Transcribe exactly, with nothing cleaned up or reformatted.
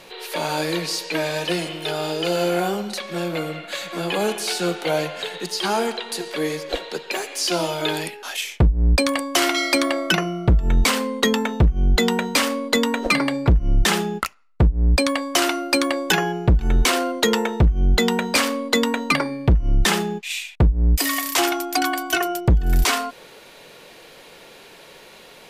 Fire spreading all around my room. My world's so bright, it's hard to breathe, but that's alright. Hush.